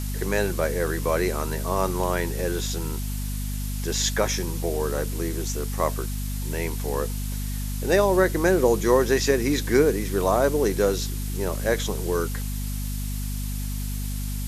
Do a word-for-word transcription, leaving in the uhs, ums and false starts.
recommended by everybody on the online Edison discussion board, I believe is the proper name for it. And they all recommended old George. They said he's good, he's reliable, he does, you know, excellent work.